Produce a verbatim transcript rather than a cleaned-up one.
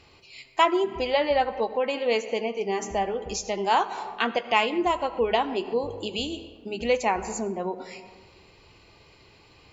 కానీ పిల్లలు ఇలాగ పకోడీలు వేస్తేనే తినేస్తారు ఇష్టంగా. అంత టైం దాకా కూడా మీకు ఇవి మిగిలే ఛాన్సెస్ ఉండవు.